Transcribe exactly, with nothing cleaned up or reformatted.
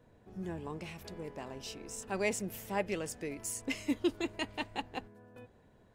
No longer have to wear ballet shoes. I wear some fabulous boots.